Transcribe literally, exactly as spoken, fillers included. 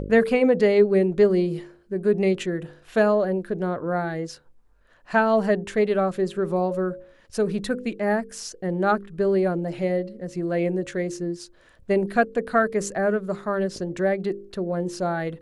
There came a day when Billy, the good-natured, fell and could not rise. Hal had traded off his revolver, so he took the axe and knocked Billy on the head as he lay in the traces, then cut the carcass out of the harness and dragged it to one side.